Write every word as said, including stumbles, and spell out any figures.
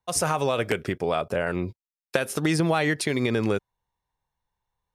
also have a lot of good people out there, and that's the reason why you're tuning in and listening.